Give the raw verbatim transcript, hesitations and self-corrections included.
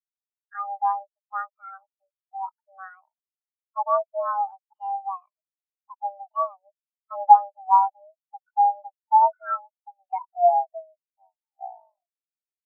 I learned sometimes to walk the line. I don't know and care when, but in the end, I'm going to Walgreens to clean the whole house and get rid of it.